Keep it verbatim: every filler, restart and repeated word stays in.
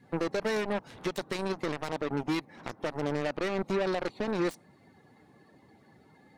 de terreno y otras técnicas que les van a permitir actuar de manera preventiva en la región y de